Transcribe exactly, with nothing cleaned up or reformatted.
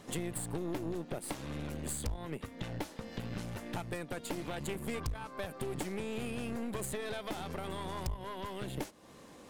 de desculpas e some. A tentativa de ficar perto de mim você leva pra longe.